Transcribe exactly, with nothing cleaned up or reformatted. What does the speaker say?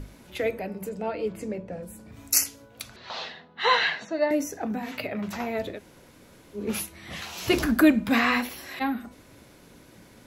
check, and it is now eighty meters. So guys, I'm back and I'm tired. Take a good bath. Yeah.